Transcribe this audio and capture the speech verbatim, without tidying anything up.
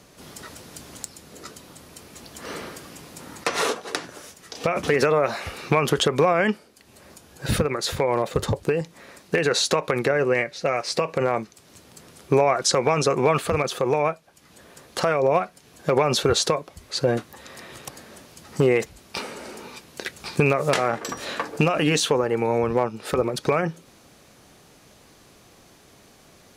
But these other ones which are blown, the filament's fallen off the top there. These are stop and go lamps, uh, stop and um, light. So one's one filament's for light, tail light, and one's for the stop. So yeah, they're not uh, not useful anymore when one filament's blown.